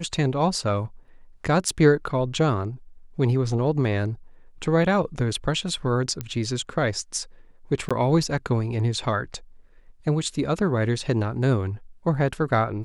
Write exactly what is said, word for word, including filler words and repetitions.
understand also, God's Spirit called John, when he was an old man, to write out those precious words of Jesus Christ's, which were always echoing in his heart, and which the other writers had not known, or had forgotten.